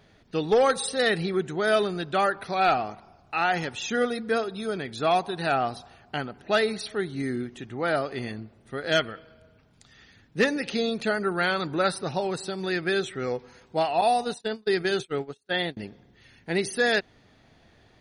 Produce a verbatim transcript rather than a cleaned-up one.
The Lord said he would dwell in the dark cloud. I have surely built you an exalted house and a place for you to dwell in forever. Then the king turned around and blessed the whole assembly of Israel while all the assembly of Israel was standing. And he said,